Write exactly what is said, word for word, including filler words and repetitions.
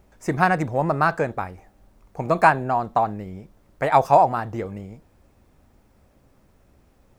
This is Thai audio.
สิบห้านาทีผมว่ามันมากเกินไปผมต้องการนอนตอนนี้ไปเอาเขาออกมาเดี๋ยวนี้